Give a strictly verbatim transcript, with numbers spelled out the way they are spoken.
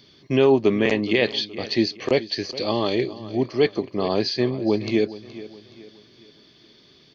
know the man yet, but his practiced eye would recognize him when he appeared.